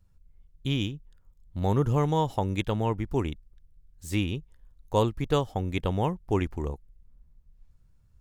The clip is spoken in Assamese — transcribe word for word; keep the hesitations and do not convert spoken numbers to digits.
ই মনোধৰ্ম সংগীতমৰ বিপৰীত, যি কল্পিত সংগীতমৰ পৰিপূৰক।